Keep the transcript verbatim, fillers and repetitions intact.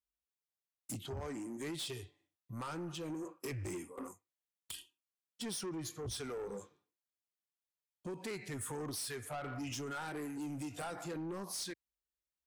I tuoi invece mangiano e bevono. Gesù rispose loro: potete forse far digiunare gli invitati a nozze